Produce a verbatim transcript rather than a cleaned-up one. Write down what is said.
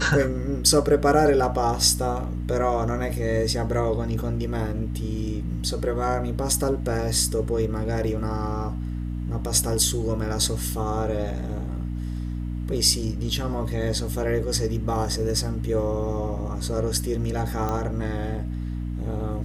Poi, so preparare la pasta, però non è che sia bravo con i condimenti. So prepararmi pasta al pesto, poi magari una, una pasta al sugo me la so fare. Poi sì, diciamo che so fare le cose di base, ad esempio so arrostirmi la carne, eh,